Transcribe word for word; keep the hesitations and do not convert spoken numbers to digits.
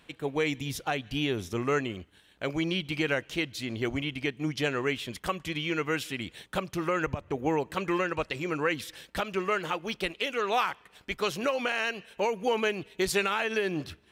take away these ideas, the learning. And we need to get our kids in here. We need to get new generations. Come to the university. Come to learn about the world. Come to learn about the human race. Come to learn how we can interlock, because no man or woman is an island.